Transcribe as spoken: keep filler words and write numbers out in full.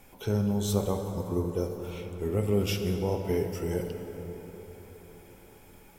Colonel Zadok Magruder, a Revolutionary War patriot,